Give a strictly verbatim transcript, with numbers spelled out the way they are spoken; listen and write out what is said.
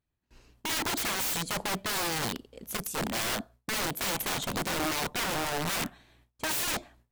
那不诚实就会对自己呢内在造成一个矛盾的能量，就是